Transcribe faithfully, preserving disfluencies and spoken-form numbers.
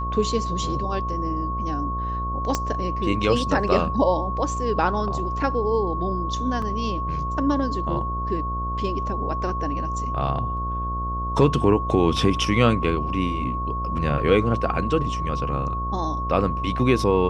도시에서 도시 이동할 때는 그냥 어 버스 타 예 그 비행기가 비행기 훨씬 타는 게 낫다. 어 버스 만 원 주고 어. 타고 몸 축나느니 음. 삼만 원 어. 주고 그 비행기 타고 왔다 갔다 하는 게 낫지. 아, 그것도 그렇고 제일 중요한 게 우리 뭐- 뭐냐 여행을 할 때 안전이 중요하잖아. 어. 나는 미국에서